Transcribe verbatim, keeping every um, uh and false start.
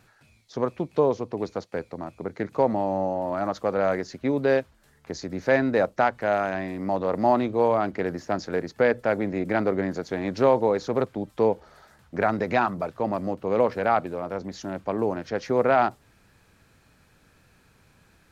soprattutto sotto questo aspetto, Marco, perché il Como è una squadra che si chiude, che si difende, attacca in modo armonico, anche le distanze le rispetta, quindi grande organizzazione di gioco e soprattutto grande gamba. Il Como è molto veloce, rapido, la trasmissione del pallone, cioè ci vorrà